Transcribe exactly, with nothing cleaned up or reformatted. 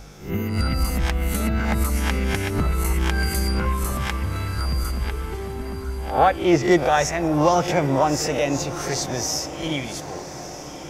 What is good, guys, and welcome once again to Christmas in Unisport.